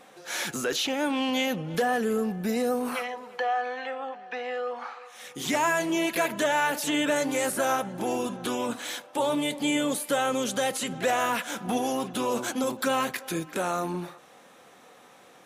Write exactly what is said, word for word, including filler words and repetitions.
Зачем недолюбил? Недолюбил. Я никогда тебя не забуду, помнить не устану, ждать тебя буду. Ну как ты там?